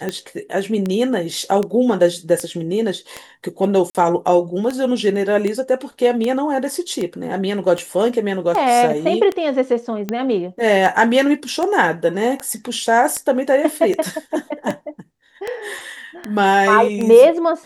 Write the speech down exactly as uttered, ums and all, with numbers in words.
As, as meninas, alguma das, dessas meninas, que quando eu falo algumas, eu não generalizo, até porque a minha não é desse tipo, né? A minha não gosta de funk, a minha não gosta de É, sair. sempre tem as exceções, né, amiga? É, a minha não me puxou nada, né? Que se puxasse também estaria frita. Mas Mas mesmo